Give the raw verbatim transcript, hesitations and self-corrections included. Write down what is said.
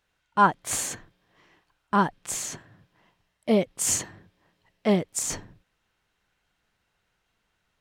uts, uts, its, its.